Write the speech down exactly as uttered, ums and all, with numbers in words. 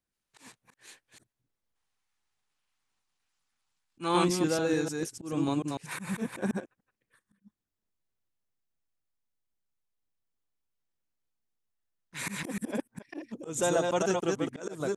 No, mi ciudad es, es puro monte. O sea, la parte tropical es la